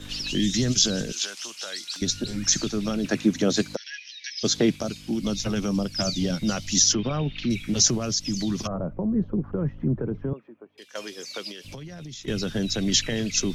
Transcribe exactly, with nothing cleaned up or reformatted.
Wiem, że, że tutaj jest przygotowywany taki wniosek o skateparku nad Zalewem Arkadia, napis Suwałki na suwalskich bulwarach. Pomysłów dość interesujących, to ciekawych, jak pewnie pojawi się. Ja zachęcam mieszkańców